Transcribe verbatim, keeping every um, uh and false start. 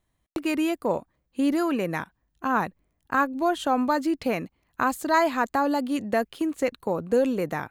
ᱦᱩᱞᱜᱟᱹᱨᱤᱭᱟᱹ ᱠᱚ ᱦᱤᱨᱟᱹᱣ ᱞᱮᱱᱟ ᱟᱨ ᱟᱠᱵᱚᱨ ᱥᱚᱢᱵᱷᱟᱡᱤ ᱴᱷᱮᱱ ᱟᱥᱨᱟᱭ ᱦᱟᱛᱟᱣ ᱞᱟᱹᱜᱤᱫ ᱫᱟᱹᱠᱷᱤᱱ ᱥᱮᱫ ᱠᱚ ᱫᱟᱹᱲ ᱞᱮᱫᱟ ᱾